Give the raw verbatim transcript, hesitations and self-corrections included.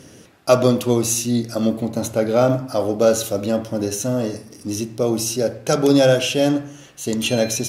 Abonne-toi aussi à mon compte Instagram, arobase fabien point dessin, et n'hésite pas aussi à t'abonner à la chaîne. C'est une chaîne axée